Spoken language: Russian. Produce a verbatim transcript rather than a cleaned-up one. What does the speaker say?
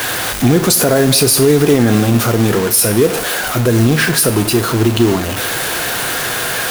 Мы постараемся своевременно информировать Совет о дальнейших событиях в регионе.